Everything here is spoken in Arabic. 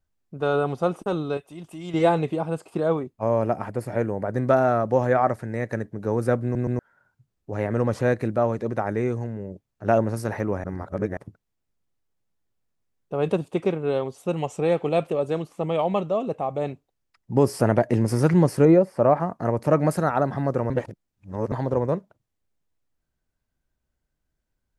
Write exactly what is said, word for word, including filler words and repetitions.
ده ده مسلسل تقيل تقيل يعني، في احداث كتير قوي. اه لا احداثه حلوه، وبعدين بقى ابوها يعرف ان هي كانت متجوزه ابنه، وهيعملوا مشاكل بقى وهيتقبض عليهم و... لا المسلسل حلو هيعمل بجد. طب انت تفتكر مسلسل المصريه كلها بتبقى زي مسلسل مي عمر ده ولا تعبان؟ بص انا بقى المسلسلات المصريه الصراحه انا بتفرج مثلا على محمد رمضان. هو محمد رمضان